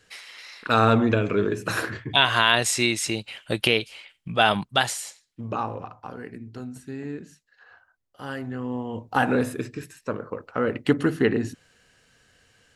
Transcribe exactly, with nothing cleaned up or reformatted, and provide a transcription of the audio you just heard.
Ah, mira, al revés. Ajá, sí, sí. Ok, vamos, vas. Va, va. A ver, entonces. Ay, no. Ah, no, es, es que este está mejor. A ver, ¿qué prefieres?